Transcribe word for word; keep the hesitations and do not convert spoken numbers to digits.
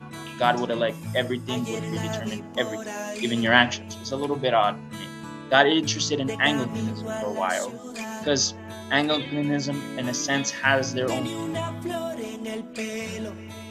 God would elect everything, would predetermine everything, even your actions. It's a little bit odd for me. Got interested in Anglicanism for a while, because Anglicanism, in a sense, has their own